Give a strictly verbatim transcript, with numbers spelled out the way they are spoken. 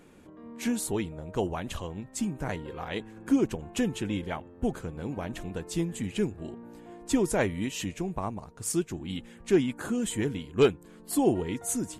之所以能够完成近代以来各种政治力量不可能完成的艰巨任务，就在于始终把马克思主义这一科学理论作为自己